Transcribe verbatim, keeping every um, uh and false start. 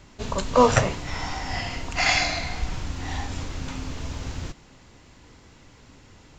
Cose.